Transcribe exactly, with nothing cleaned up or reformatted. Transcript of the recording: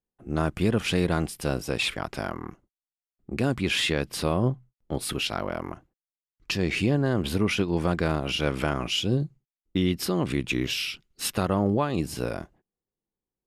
Na pierwszej randce ze światem. Gapisz się, co? Usłyszałem. Czy hienę wzruszy uwaga, że węszy? I co widzisz? Starą łajzę.